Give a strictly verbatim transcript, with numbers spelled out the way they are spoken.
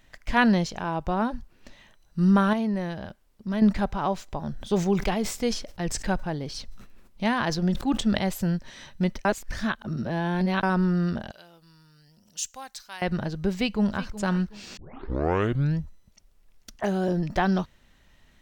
kann ich aber meine, meinen Körper aufbauen, sowohl geistig als körperlich. Ja, also mit gutem Essen, mit äh, ja, ähm, Sport treiben, also Bewegung achtsam, äh, dann noch